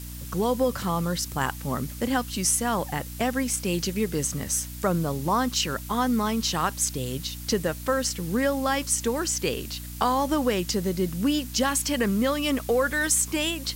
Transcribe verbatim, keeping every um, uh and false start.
a global commerce platform that helps you sell at every stage of your business, from the launch your online shop stage to the first real-life store stage, all the way to the did we just hit a million orders stage.